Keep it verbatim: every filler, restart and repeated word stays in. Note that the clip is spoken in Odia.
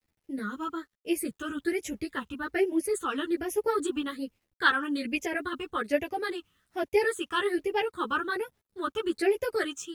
ନା ବାବା, ଏ ଶୀତ ଋତୁରେ ଛୁଟି କାଟିବା ପାଇଁ ମୁଁ ସେ ଶୈଳ ନିବାସକୁ ଆଉ ଯିବି ନାହିଁ, କାରଣ ନିର୍ବିଚାର ଭାବେ ପର୍ଯ୍ୟଟକମାନେ ହତ୍ୟାର ଶିକାର ହେଉଥିବାର ଖବରମାନ ମୋତେ ବିଚଳିତ କରିଛି।